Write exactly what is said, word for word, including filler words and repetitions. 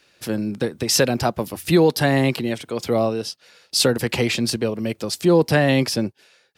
and they sit on top of a fuel tank, and you have to go through all this certifications to be able to make those fuel tanks. And